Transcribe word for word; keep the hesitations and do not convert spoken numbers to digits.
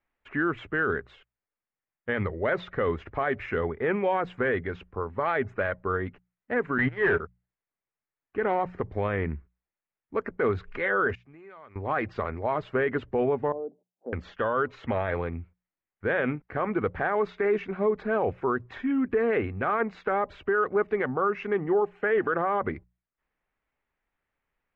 Obscure Spirits. And the West Coast Pipe Show in Las Vegas provides that break every year. Get off the plane. Look at those garish neon lights on Las Vegas Boulevard and start smiling. Then come to the Palace Station Hotel for a two-day non-stop spirit-lifting immersion in your favorite hobby.